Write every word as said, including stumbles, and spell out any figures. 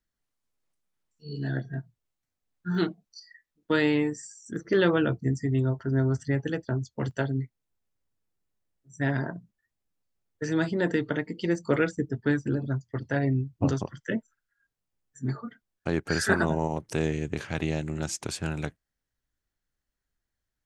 Sí, la verdad. Ujú. Pues es que luego lo pienso y digo, pues me gustaría teletransportarme. O sea, pues imagínate, ¿para qué quieres correr si te puedes teletransportar en dos por tres? Es mejor. Oye, pero eso no te dejaría en una situación en la